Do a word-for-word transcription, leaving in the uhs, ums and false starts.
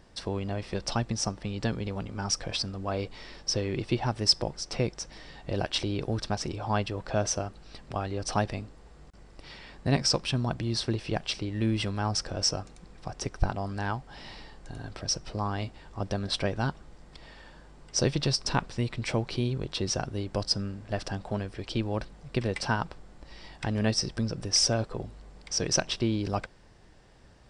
tool. You know, if you're typing something, you don't really want your mouse cursor in the way, so if you have this box ticked, it'll actually automatically hide your cursor while you're typing. The next option might be useful if you actually lose your mouse cursor. If I tick that on now, uh, press apply, I'll demonstrate that. So if you just tap the control key, which is at the bottom left hand corner of your keyboard, give it a tap, and you'll notice it brings up this circle. So it's actually like